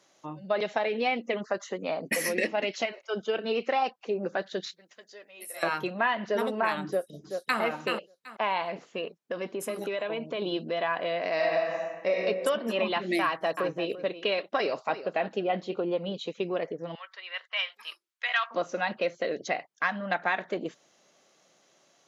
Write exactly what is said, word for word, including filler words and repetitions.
Non voglio fare niente, non faccio niente. Voglio fare cento giorni di trekking, faccio cento giorni di esatto. trekking. Mangio, non mangio. Ah, eh, sì. eh sì, dove ti senti veramente libera eh, eh, e torni rilassata così, perché poi ho fatto tanti viaggi con gli amici, figurati, sono molto divertenti, però possono anche essere, cioè, hanno una parte di